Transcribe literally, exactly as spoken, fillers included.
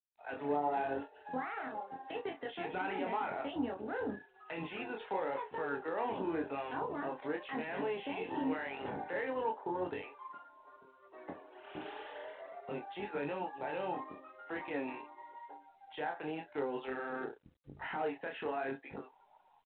as well as wow, this is the she's not a Yamada. In your room. And Jesus, for a, for a girl who is um, of rich family, she's wearing very little clothing. Like, Jesus, I know, I know, freaking Japanese girls are highly sexualized because